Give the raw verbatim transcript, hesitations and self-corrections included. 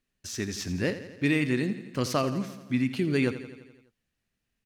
serisinde bireylerin tasarruf, birikim ve yatırım